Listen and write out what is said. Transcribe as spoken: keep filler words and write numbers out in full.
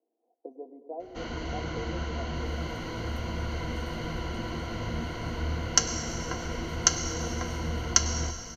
Es dedicà a investigar temes de la